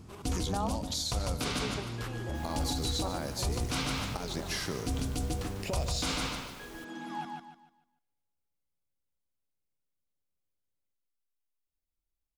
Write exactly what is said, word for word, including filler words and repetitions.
is not serving our society as it should. Plus,